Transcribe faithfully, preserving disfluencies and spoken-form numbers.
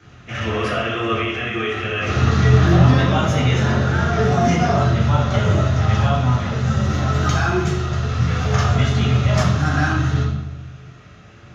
बहुत सारे लोग अभी इधर ही वेट कर रहे हैं। नेपाल से कैसा? नेपाल क्या? नेपाल में डिस्ट्रिक्ट क्या?